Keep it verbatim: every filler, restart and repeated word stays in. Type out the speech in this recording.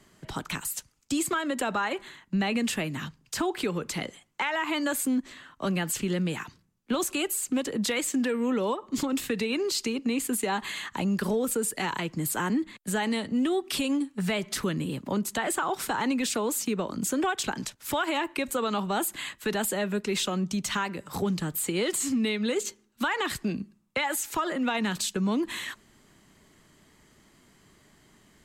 Podcast. Diesmal mit dabei Meghan Trainor, Tokyo Hotel, Ella Henderson und ganz viele mehr. Los geht's mit Jason Derulo und für den steht nächstes Jahr ein großes Ereignis an, seine New King Welttournee. Und da ist er auch für einige Shows hier bei uns in Deutschland. Vorher gibt's aber noch was, für das er wirklich schon die Tage runterzählt, nämlich Weihnachten. Er ist voll in Weihnachtsstimmung.